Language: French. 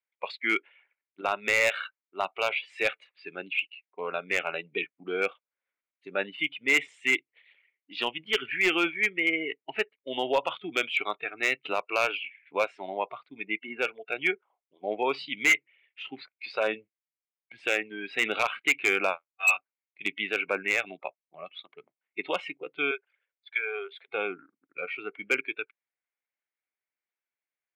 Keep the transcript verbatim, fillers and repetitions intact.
Parce que la mer, la plage, certes, c'est magnifique. Quand la mer, elle a une belle couleur, c'est magnifique, mais c'est, j'ai envie de dire vu et revu, mais en fait, on en voit partout, même sur Internet, la plage, tu vois, on en voit partout, mais des paysages montagneux, on en voit aussi. Mais je trouve que ça a une, ça a une, ça a une rareté que la, que les paysages balnéaires n'ont pas. Voilà, tout simplement. Et toi, c'est quoi te, ce que, ce que t'as, la chose la plus belle que t'as pu